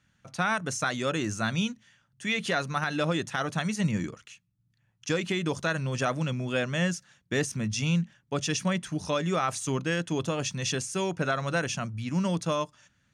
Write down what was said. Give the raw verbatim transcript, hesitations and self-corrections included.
تر به سیاره زمین توی یکی از محله‌های تر و تمیز نیویورک. جایی که یه دختر نوجوان مو قرمز به اسم جین با چشمای توخالی و افسرده تو اتاقش نشسته و پدر و مادرش هم بیرون اتاق